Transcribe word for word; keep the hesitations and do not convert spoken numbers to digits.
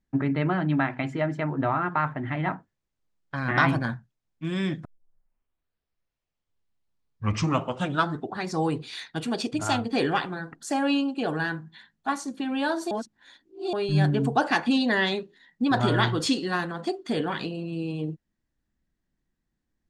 Quên tên mất, nhưng mà ngày xưa em xem bộ đó ba phần hay lắm. À, ba phần Hai. à? Ừ, nói chung là có Thành Long thì cũng hay rồi. Nói chung là chị thích xem Vâng. cái thể loại mà series như kiểu là Fast and Furious ấy. Rồi à, Điệp Ừ. phục bất khả thi này. Nhưng mà thể loại của Vâng. chị là nó thích thể loại